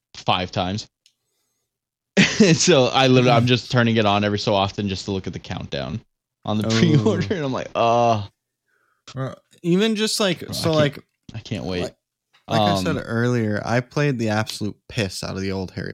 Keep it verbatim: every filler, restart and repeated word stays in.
five times. So I literally, I'm just turning it on every so often just to look at the countdown on the oh. pre-order, and I'm like, oh. Well, even just like Bro, so, I like I can't wait. Like, like um, I said earlier, I played the absolute piss out of the old Harry